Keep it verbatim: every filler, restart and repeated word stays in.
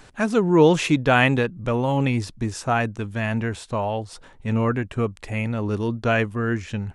As a rule, she dined at Belloni's beside the Van der Staals in order to obtain a little diversion.